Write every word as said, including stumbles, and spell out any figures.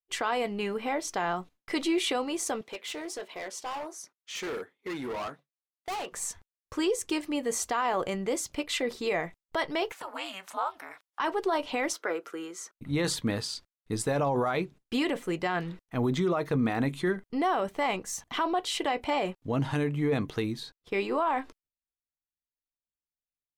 try a new hairstyle. Could you show me some pictures of hairstyles? Sure, here you are. Thanks. Please give me the style in this picture here, but make the wave longer. I would like hairspray, please. Yes, miss. Is that all right? Beautifully done. And would you like a manicure? No, thanks. How much should I pay? one hundred yuan, please. Here you are.